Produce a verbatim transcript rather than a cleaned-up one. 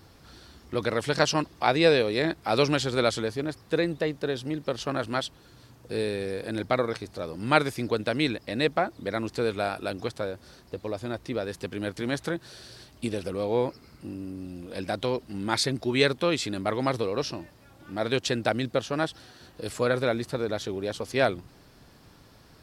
lo que refleja son, a día de hoy, ¿eh? a dos meses de las elecciones, treinta y tres mil personas más eh, en el paro registrado, más de cincuenta mil en E P A, verán ustedes la, la encuesta de, de población activa de este primer trimestre, y desde luego mmm, el dato más encubierto y sin embargo más doloroso, más de ochenta mil personas eh, fuera de las listas de la Seguridad Social.